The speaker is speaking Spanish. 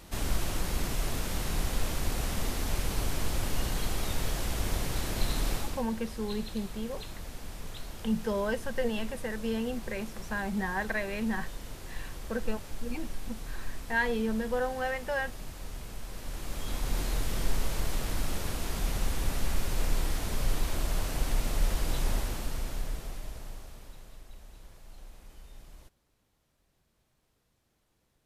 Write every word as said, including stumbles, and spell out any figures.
Como que su distintivo. Y todo eso tenía que ser bien impreso, ¿sabes? Nada al revés, nada. Porque, ay, yo me acuerdo de un evento de